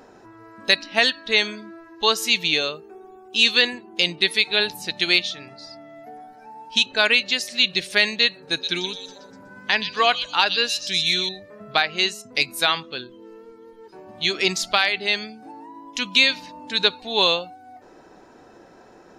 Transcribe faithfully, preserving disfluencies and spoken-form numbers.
that helped him persevere even in difficult situations. He courageously defended the truth and brought others to you by his example. You inspired him to give to the poor